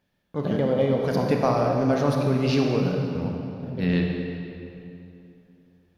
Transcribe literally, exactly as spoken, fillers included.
Ok, ouais, là, présenté par la même agence qu'Olivier Giroud. Et